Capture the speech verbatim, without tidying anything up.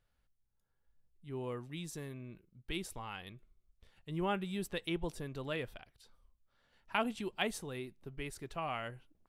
your reason baseline and you wanted to use the Ableton delay effect. How could you isolate the bass guitar